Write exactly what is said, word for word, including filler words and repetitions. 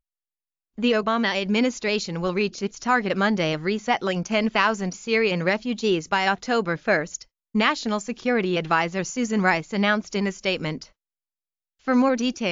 The Obama administration will reach its target Monday of resettling ten thousand Syrian refugees by October first, National Security Advisor Susan Rice announced in a statement. For more details,